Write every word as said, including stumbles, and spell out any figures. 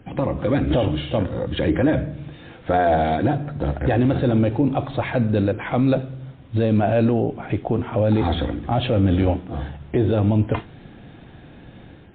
محترم كمان مش, مش, مش اي كلام. فلا يعني مثلا لما يكون اقصى حد للحمله زي ما قالوا هيكون حوالي عشرة مليون. آه. اذا منطق